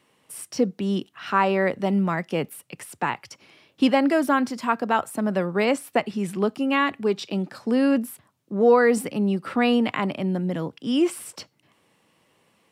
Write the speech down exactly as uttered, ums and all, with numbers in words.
to be higher than markets expect. He then goes on to talk about some of the risks that he's looking at, which includes wars in Ukraine and in the Middle East.